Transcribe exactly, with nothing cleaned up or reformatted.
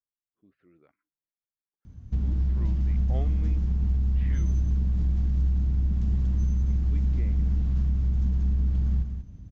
Who threw them? Who threw the only Jew complete game